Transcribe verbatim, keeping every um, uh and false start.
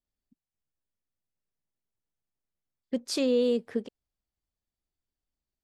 그치. 그게